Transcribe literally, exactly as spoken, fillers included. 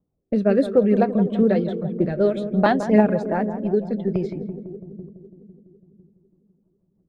Es va descobrir la conjura i els conspiradors van ser arrestats i duts a judici.